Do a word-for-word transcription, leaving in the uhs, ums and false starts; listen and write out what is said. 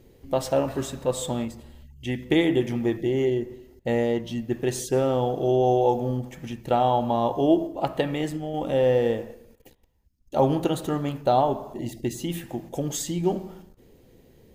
passaram por situações de perda de um bebê, é, de depressão ou algum tipo de trauma, ou até mesmo é, algum transtorno mental específico, consigam